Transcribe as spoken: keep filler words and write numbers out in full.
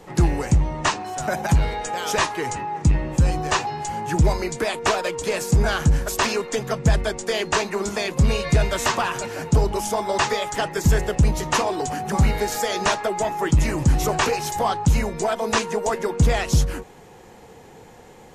Do it. Check it. You want me back, but I guess not. Still think about the day when you left me on the spot. Todo solo déjate este pinche cholo. You even said not the one for you. So bitch, fuck you, I don't need you or your cash.